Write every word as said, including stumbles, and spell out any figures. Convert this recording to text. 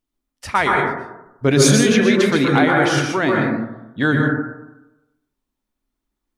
tired. But as soon as you reach for the Irish Spring, you're